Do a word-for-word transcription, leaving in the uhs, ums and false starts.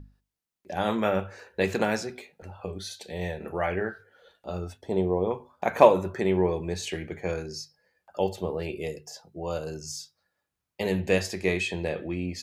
I'm uh, Nathan Isaac, the host and writer of Pennyroyal. I call it the Pennyroyal Mystery because ultimately it was an investigation that we